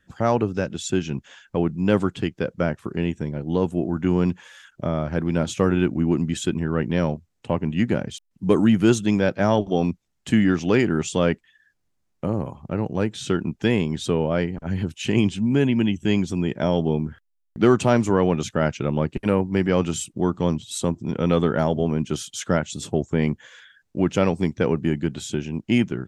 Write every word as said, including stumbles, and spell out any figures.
proud of that decision. I would never take that back for anything. I love what we're doing. Uh, had we not started it, we wouldn't be sitting here right now talking to you guys. But revisiting that album two years later, it's like, oh, I don't like certain things. So I, I have changed many, many things on the album. There were times where I wanted to scratch it. I'm like, you know, maybe I'll just work on something, another album and just scratch this whole thing, which I don't think that would be a good decision either.